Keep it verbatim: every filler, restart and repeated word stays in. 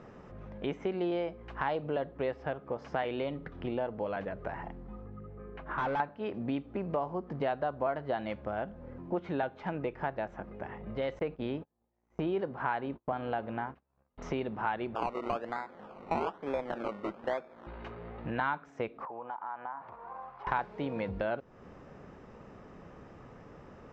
इसीलिए high blood pressure को silent killer बोला जाता है। हालांकि बीपी बहुत ज़्यादा बढ़ जाने पर कुछ लक्षण देखा जा सकता है, जैसे कि सिर भारीपन लगना, सिर भारी भारी लगना, सांस लेने में दिक्कत, नाक से खून आना, छाती में दर्द,